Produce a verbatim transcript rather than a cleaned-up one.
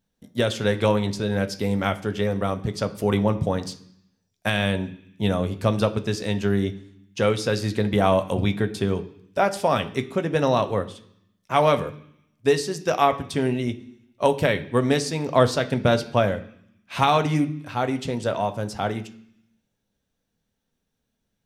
yesterday going into the Nets game after Jaylen Brown picks up forty-one points. And, you know, he comes up with this injury. Joe says he's going to be out a week or two. That's fine. It could have been a lot worse. However, this is the opportunity. Okay, we're missing our second best player. How do you how do you change that offense? How do you